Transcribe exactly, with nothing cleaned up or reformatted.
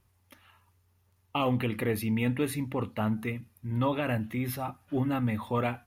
Aunque el crecimiento es importante, no garantiza una mejora